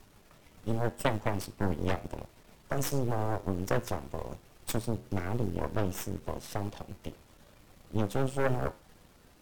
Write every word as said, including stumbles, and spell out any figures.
因为状况是不一样的。但是呢，我们在讲的就是哪里有类似的相同点，也就是说呢，